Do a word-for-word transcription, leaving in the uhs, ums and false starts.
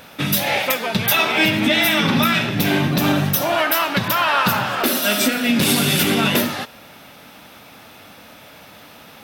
Up and down, right? Born on the car. A turning point in life.